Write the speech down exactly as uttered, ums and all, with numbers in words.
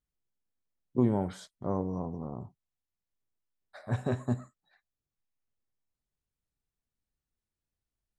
Duymamışsın. Allah Allah.